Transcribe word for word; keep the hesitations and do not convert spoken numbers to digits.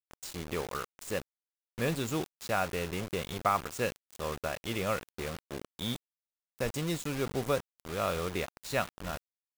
七六二 percent， 美元指数下跌 零点一八 percent， 收在 一零二点五一。在经济数据的部分，主要有两项，那